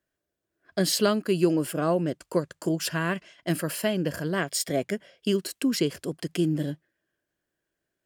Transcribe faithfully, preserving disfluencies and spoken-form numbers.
Een slanke jonge vrouw met kort kroeshaar en verfijnde gelaatstrekken hield toezicht op de kinderen.